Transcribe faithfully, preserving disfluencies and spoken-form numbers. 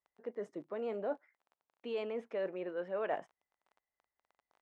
que te estoy poniendo, tienes que dormir doce horas.